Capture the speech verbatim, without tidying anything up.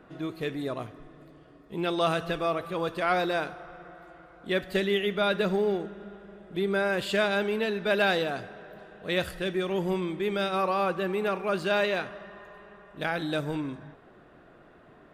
كبيرة. إن الله تبارك وتعالى يبتلي عباده بما شاء من البلايا ويختبرهم بما أراد من الرزايا لعلهم